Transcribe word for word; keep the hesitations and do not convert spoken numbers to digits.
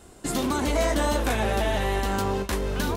Put my head around.